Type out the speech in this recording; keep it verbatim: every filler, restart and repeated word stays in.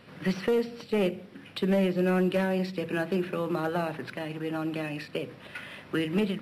This first step, to me, is an ongoing step, and I think for all my life it's going to be an ongoing step. We admitted